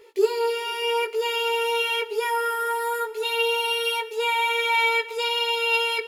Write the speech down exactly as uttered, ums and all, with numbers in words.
Bien, bien, bien, bien, bien, bien.